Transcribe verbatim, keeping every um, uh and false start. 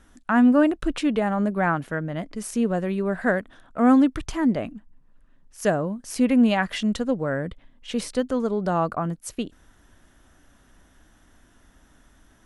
I'm going to put you down on the ground for a minute to see whether you were hurt or only pretending." So, suiting the action to the word, she stood the little dog on its feet.